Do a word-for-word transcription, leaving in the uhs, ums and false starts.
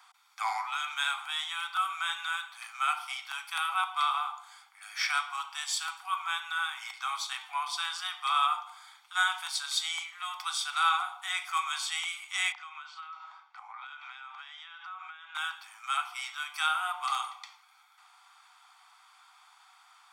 Dans le merveilleux domaine du marquis de Carabas, le chaboté se promène, il danse et prend ses ébats. L'un fait ceci, l'autre cela, et comme ci, et comme ça. Dans le merveilleux domaine du marquis de Carabas.